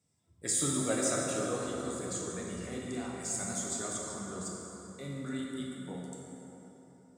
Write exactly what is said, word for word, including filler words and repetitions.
Estos lugares arqueológicos del sur de Nigeria están asociados con los Nri Igbo.